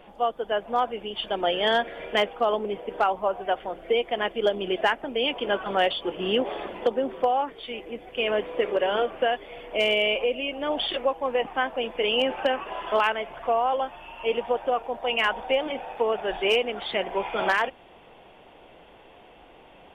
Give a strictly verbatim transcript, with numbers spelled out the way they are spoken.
Por volta das nove e vinte da manhã, na Escola Municipal Rosa da Fonseca, na Vila Militar, também aqui na Zona Oeste do Rio, sob um forte esquema de segurança. É, ele não chegou a conversar com a imprensa lá na escola, ele votou acompanhado pela esposa dele, Michele Bolsonaro.